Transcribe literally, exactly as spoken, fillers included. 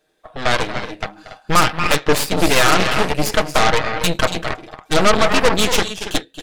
la rendita, ma è possibile anche riscattare in capitale. La normativa dice che